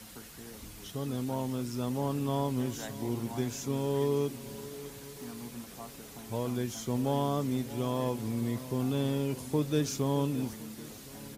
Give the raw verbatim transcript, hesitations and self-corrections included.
چون امام زمان نامش برده شد، حال شما هم ایجاب میکنه خودشون